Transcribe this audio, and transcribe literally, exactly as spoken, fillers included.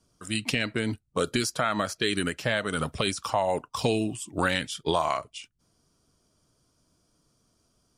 R V camping, but this time I stayed in a cabin in a place called Coles Ranch Lodge.